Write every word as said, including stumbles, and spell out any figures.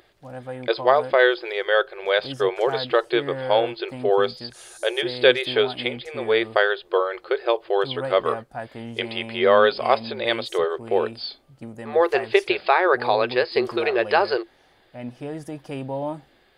whatever you As call wildfires it, in the American West grow more destructive of homes and forests, a new study shows changing the way fires burn could help forests recover. M T P R's Austin Amestoy reports. More than fifty fire ecologists, including a dozen. And here's the cable